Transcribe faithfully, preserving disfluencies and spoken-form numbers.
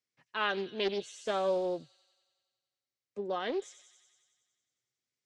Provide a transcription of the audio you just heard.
um, maybe so blunt